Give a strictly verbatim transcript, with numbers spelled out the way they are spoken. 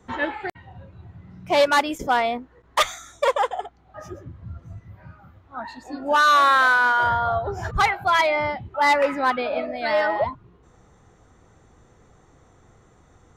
Okay, Maddie's flying. Oh, she sees wow. Point flyer. Where is Maddie in the air?